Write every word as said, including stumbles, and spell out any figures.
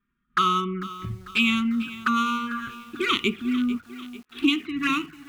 Um, and, uh, yeah, if you can't do that,